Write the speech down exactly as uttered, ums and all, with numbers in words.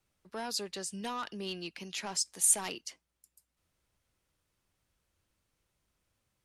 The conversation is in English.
A browser does not mean you can trust the site.